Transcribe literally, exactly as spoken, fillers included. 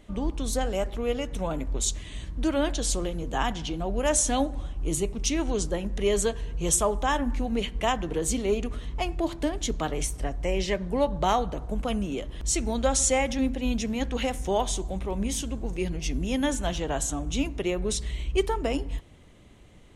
dutos eletroeletrônicos. Durante a solenidade de inauguração, executivos da empresa ressaltaram que o mercado brasileiro é importante para a estratégia global da companhia. Segundo a sede, o empreendimento reforça o compromisso do governo de Minas na geração de empregos e também